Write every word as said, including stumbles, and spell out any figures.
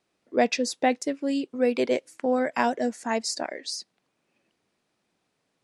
retrospectively rated it four out of five stars.